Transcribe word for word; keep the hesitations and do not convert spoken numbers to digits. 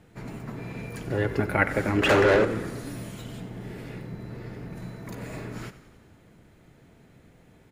अभी अपना काट का काम चल रहा है।